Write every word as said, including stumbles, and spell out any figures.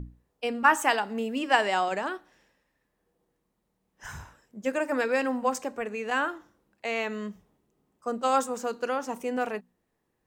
en base a la, mi vida de ahora, yo creo que me veo en un bosque perdida, eh, con todos vosotros, haciendo re-